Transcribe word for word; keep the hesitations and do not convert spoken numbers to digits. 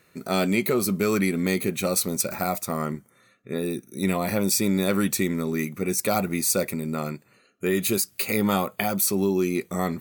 Uh, Nico's ability to make adjustments at halftime, uh, you know, I haven't seen every team in the league, but it's got to be second to none. They just came out absolutely on